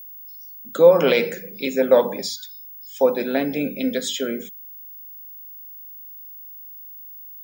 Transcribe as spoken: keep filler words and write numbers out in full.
Gorelick is a lobbyist for the lending industry reform.